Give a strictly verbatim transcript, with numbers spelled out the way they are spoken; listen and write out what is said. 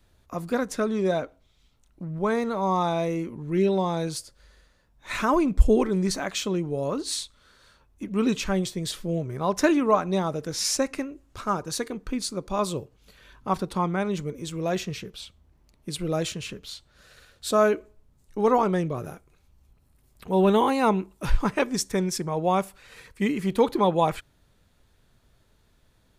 I've got to tell you that when I realized how important this actually was, it really changed things for me. And I'll tell you right now that the second part, the second piece of the puzzle after time management is relationships. Is relationships. So what do I mean by that? Well, when I um I have this tendency, my wife, if you if you talk to my wife,